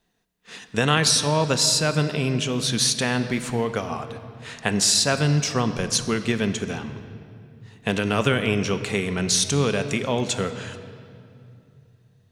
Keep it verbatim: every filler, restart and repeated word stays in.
Then I saw the seven angels who stand before God, and seven trumpets were given to them. And another angel came and stood at the altar,